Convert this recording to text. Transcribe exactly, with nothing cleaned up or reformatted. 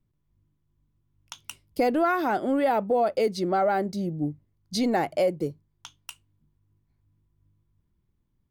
Kedu aha nri abụọ eji mara ndị Igbo: ji na ede?